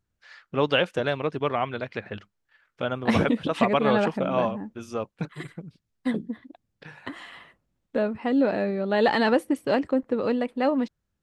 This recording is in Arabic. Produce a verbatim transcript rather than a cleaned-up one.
ولو ضعفت الاقي مراتي بره عامله الاكل الحلو. فانا ما بحبش اطلع الحاجات اللي بره انا واشوفها. اه بحبها. بالظبط. طب حلو قوي والله. لا انا بس السؤال كنت بقول لك لو مش